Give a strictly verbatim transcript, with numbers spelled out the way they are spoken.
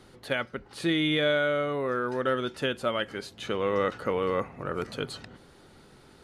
Tapatio or whatever the tits. I like this Chihuahua, Kahlua, whatever the tits.